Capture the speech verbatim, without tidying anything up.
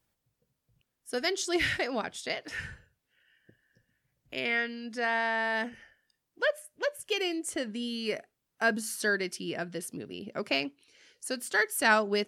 So eventually I watched it. And uh, let's let's get into the absurdity of this movie, okay? So it starts out with